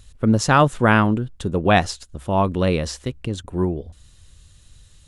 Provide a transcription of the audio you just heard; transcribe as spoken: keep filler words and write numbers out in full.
From the south round to the west the fog lay as thick as gruel.